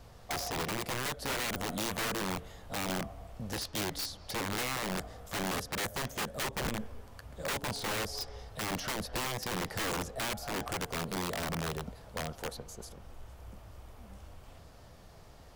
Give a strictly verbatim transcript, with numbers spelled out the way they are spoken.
city. We can look to a lot of the e-voting um, disputes to learn from this, but I think that open, open source and transparency of the code is absolutely critical in any automated law enforcement system.